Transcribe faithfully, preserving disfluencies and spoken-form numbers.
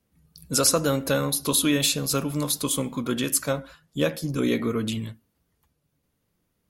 Zasadę tę stosuje się zarówno w stosunku do dziecka, jak i do jego rodziny